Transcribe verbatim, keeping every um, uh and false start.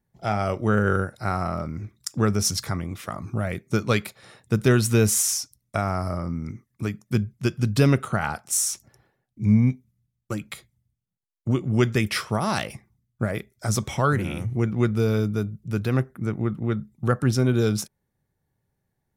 uh, where um, where this is coming from, right? That like that there's this um, like the the, the Democrats like w- would they try, right, as a party? Mm-hmm. Would would the the the Demo- the, would would representatives